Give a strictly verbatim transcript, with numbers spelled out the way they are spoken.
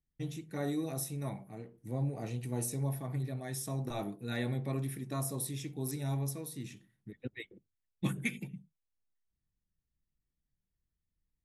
A gente caiu assim, não, a, vamos, a gente vai ser uma família mais saudável. Daí a mãe parou de fritar a salsicha e cozinhava a salsicha. Veja bem.